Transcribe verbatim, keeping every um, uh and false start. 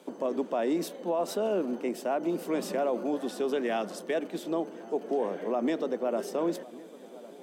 do país possa, quem sabe, influenciar alguns dos seus aliados. Espero que isso não ocorra. Eu lamento a declaração.